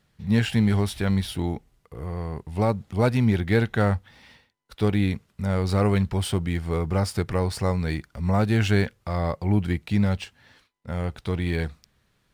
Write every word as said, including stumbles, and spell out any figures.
Dnešnými hostiami sú Vlad, Vladimír Gerka, ktorý zároveň pôsobí v Bratstve pravoslavnej mládeže, a Ludvík Kinač, ktorý je